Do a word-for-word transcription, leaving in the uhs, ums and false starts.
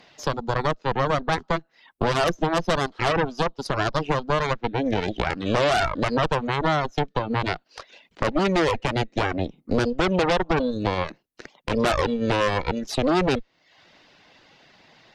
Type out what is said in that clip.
الدرجات في الرياضه البحته، وانا اصلا مثلا حوالي بالظبط سبعتاشر درجه في الانجليش، يعني اللي هو لميتهم هنا سبتهم هنا. فدي كانت يعني من ضمن برضه السنين